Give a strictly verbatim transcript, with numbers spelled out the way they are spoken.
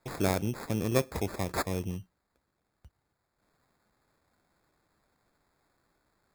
Aufladen von Elektrofahrzeugen.